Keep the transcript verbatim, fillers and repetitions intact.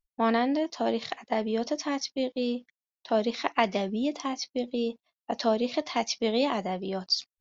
مانند تاریخ ادبیات تطبیقی، تاریخ ادبی تطبیقی و تاریخ تطبیقی ادبیات